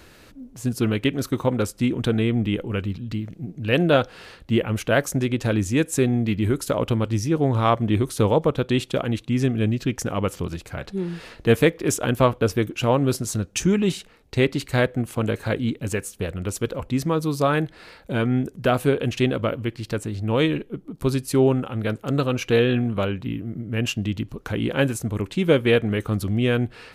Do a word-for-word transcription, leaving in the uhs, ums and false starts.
sind zu dem Ergebnis gekommen, dass die Unternehmen, die oder die, die Länder, die am stärksten digitalisiert sind, die die höchste Automatisierung haben, die höchste Roboterdichte, eigentlich die sind mit der niedrigsten Arbeitslosigkeit. Mhm. Der Effekt ist einfach, dass wir schauen müssen, dass natürlich Tätigkeiten von der K I ersetzt werden. Und das wird auch diesmal so sein. Ähm, dafür entstehen aber wirklich tatsächlich neue Positionen an ganz anderen Stellen, weil die Menschen, die die K I einsetzen, produktiver werden, mehr konsumieren,